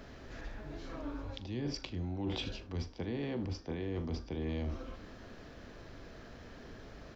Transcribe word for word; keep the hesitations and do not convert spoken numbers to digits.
детские мультики быстрее быстрее быстрее